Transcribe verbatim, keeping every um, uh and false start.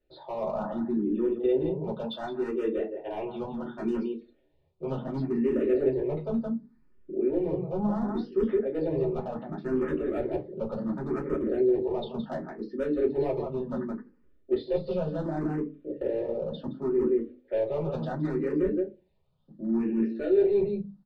اصحى اعيد اليوم تاني، وما كانش عندي اجازه، كان عندي يوم الخميس يوم الخميس بالليل اجازه من المكتب، ويوم الجمعه الصبح اجازه من المحاكم عشان المحاكم الاربع، لو كانت المحاكم الاربع بتنزل الجمعه الصبح، بس بنزل الجمعه بعدين المكتب، والسبت شغال معايا صبح وليل، فطبعا ما كانش عندي اجازه، والسالري